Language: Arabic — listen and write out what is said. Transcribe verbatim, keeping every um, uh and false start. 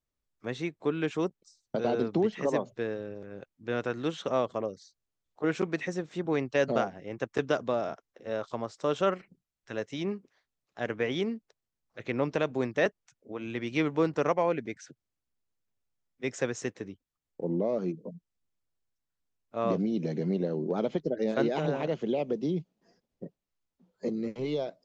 ماشي. كل شوط ما آه، تعادلتوش بيتحسب خلاص. آه، بما تعادلوش اه خلاص. كل شوط بيتحسب فيه بوينتات بقى، اه. يعني انت بتبدأ بقى آه، خمستاشر، تلاتين، اربعين، لكنهم تلات بوينتات، واللي بيجيب البوينت الرابعة هو اللي بيكسب، بيكسب الست دي. والله اه. جميلة جميلة أوي. وعلى فكرة هي هي فانت أحلى حاجة في اللعبة دي إن هي